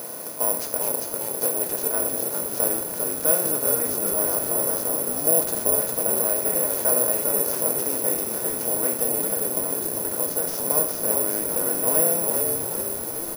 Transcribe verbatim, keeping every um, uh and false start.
aren't special, that we're just animals. So those are the reasons why I find myself mortified whenever I hear fellow atheists on T V or read the newspaper articles, because they're smug, they're rude, they're annoying,